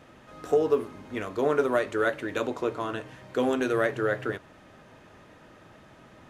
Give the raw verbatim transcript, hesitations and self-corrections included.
pull the, you know, go into the right directory, double click on it, go into the right directory.